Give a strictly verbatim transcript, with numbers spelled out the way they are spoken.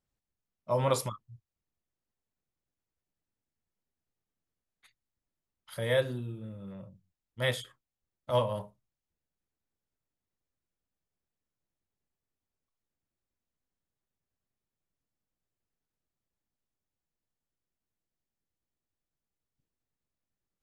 اول مره اسمع. خيال. ماشي. اه اه.